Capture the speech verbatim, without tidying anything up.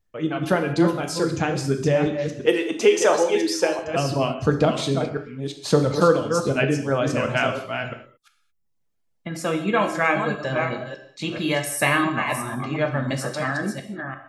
you know, I'm trying to do it at certain times of the day. It, it takes a whole new set of uh, production sort of hurdles that I didn't realize I would have. And so you don't drive with the G P S sound on. Do you ever miss a turn?